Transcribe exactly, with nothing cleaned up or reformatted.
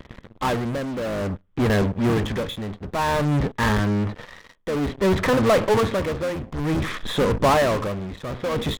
I remember, you know, your introduction into the band, and there was there was kind of like almost like a very brief sort of biog on you. So I thought I'd just